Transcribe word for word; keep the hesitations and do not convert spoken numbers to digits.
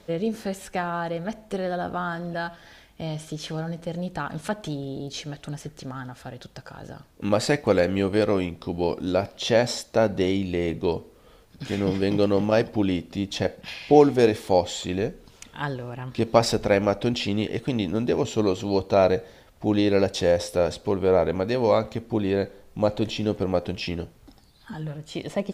rinfrescare, mettere la lavanda, eh sì, ci vuole un'eternità, infatti ci metto una settimana a fare tutta casa. Ma sai qual è il mio vero incubo? La cesta dei Lego, che non vengono mai puliti, c'è polvere fossile allora. che passa tra i mattoncini e quindi non devo solo svuotare, pulire la cesta, spolverare, ma devo anche pulire mattoncino per mattoncino. Allora, ci, sai che